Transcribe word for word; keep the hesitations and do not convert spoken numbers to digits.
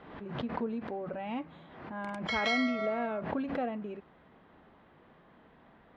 குழி போடுறேன். கரண்டியில் குழிக்கரண்டி இருக்கு